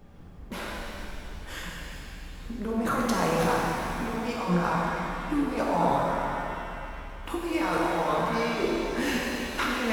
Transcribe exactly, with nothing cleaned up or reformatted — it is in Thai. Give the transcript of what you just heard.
ดูไม่เข้าใจค่ะดูไม่ออกค่ะดูไม่ออกทุกอย่างออกพี่